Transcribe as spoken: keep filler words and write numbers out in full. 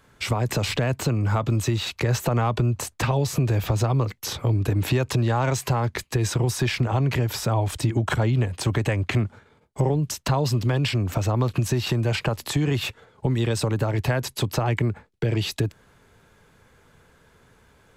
Schweizer Städten haben sich gestern Abend Tausende versammelt, um dem vierten Jahrestag des russischen Angriffs auf die Ukraine zu gedenken. Rund tausend Menschen versammelten sich in der Stadt Zürich, um ihre Solidarität zu zeigen, berichtet